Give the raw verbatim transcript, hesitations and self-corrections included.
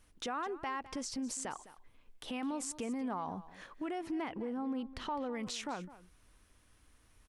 John Baptist himself, camel skin and all, would have met with only tolerant shrug.